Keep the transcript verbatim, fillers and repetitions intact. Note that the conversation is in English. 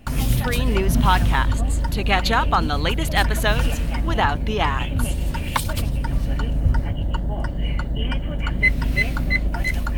Free news podcasts to catch up on the latest episodes without the ads.